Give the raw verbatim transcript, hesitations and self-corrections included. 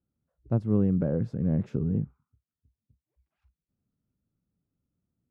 That's really embarrassing, actually.